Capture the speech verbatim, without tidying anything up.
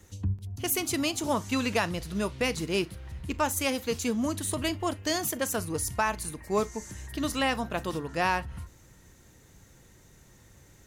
Recentemente rompi o ligamento do meu pé direito e passei a refletir muito sobre a importância dessas duas partes do corpo que nos levam para todo lugar